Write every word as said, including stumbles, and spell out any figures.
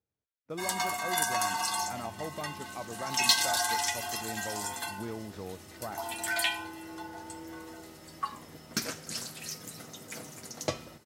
The London Overground, and a whole bunch of other random stuff that possibly involves wheels or tracks.